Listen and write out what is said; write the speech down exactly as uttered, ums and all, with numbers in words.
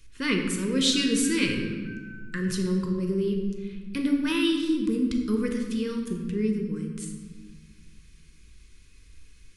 Thanks, I wish you the same, answered Uncle Wiggily, and away he went over the fields and through the woods.